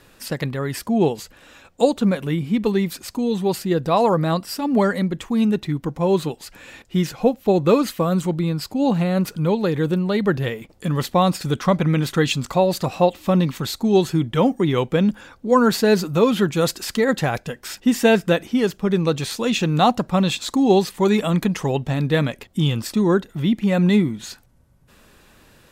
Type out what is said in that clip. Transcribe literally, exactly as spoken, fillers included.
secondary schools. Ultimately, he believes schools will see a dollar amount somewhere in between the two proposals. He's hopeful those funds will be in school hands no later than Labor Day. In response to the Trump administration's calls to halt funding for schools who don't reopen, Warner says those are just scare tactics. He says that he has put in legislation not to punish schools for the uncontrolled pandemic. Ian Stewart, V P M News.